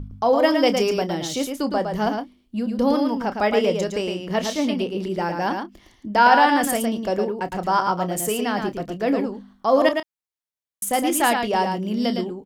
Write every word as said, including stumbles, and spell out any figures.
ಔರಂಗಜೇಬನ ಶಿಸ್ತುಬದ್ಧ, ಯುದ್ಧೋನ್ಮುಖ ಪಡೆಯ ಜೊತೆ ಘರ್ಷಣೆಗೆ ಇಳಿದಾಗ, ದಾರಾನ ಸೈನಿಕರು ಅಥವಾ ಅವನ ಸೇನಾಧಿಪತಿಗಳು ಔರಂಗಜೇಬನಿಗೆ ಸರಿಸಾಟಿಯಾಗಿ ನಿಲ್ಲಲು